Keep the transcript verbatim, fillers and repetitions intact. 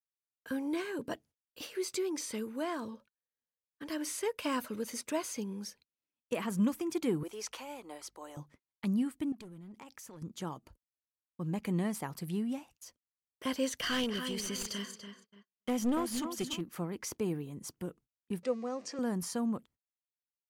Oh, no, but he was doing so well, and I was so careful with his dressings. It has nothing to do with his care, Nurse Boyle, and you've been doing an excellent job. We'll make a nurse out of you yet. That is kind, kind of you, sister. sister. There's no There's substitute no... for experience, but you've done well to learn so much.